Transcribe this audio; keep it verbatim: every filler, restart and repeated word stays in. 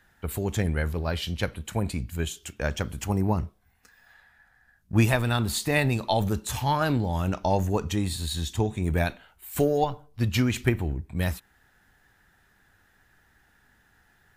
chapter fourteen, Revelation chapter twenty, verse uh, chapter twenty-one. We have an understanding of the timeline of what Jesus is talking about for the Jewish people. Matthew